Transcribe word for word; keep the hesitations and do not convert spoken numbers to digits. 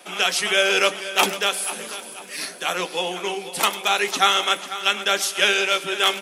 گرفت دم دست در قانون تنبر کمر لندش گرفتم